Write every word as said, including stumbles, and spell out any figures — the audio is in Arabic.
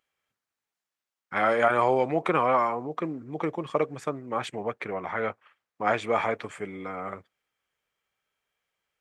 ه يعني هو ممكن هو ممكن ممكن يكون خرج مثلًا معاش مبكر والّا حاجة، وعايش بقى حياته في ال